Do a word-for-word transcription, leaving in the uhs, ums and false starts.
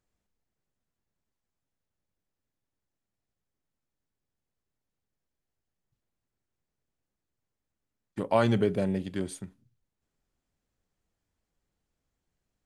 Yo, aynı bedenle gidiyorsun.